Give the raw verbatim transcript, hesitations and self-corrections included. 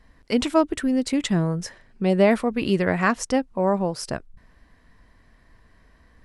The interval between the two tones may therefore be either a half step or a whole step.